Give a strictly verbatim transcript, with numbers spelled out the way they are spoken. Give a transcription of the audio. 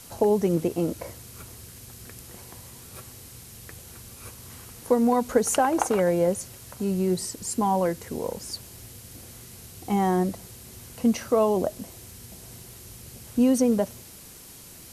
holding the ink. For more precise areas, you use smaller tools and control it using the